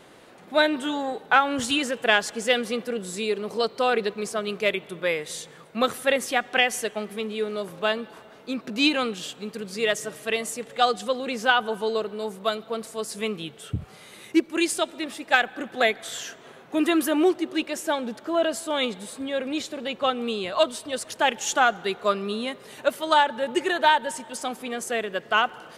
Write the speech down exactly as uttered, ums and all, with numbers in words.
Quando, há uns dias atrás, quisemos introduzir no relatório da Comissão de Inquérito do B E S uma referência à pressa com que vendia o novo banco, impediram-nos de introduzir essa referência porque ela desvalorizava o valor do novo banco quando fosse vendido. E por isso só podemos ficar perplexos quando vemos a multiplicação de declarações do senhor Ministro da Economia ou do senhor Secretário de Estado da Economia a falar da degradada situação financeira da TAP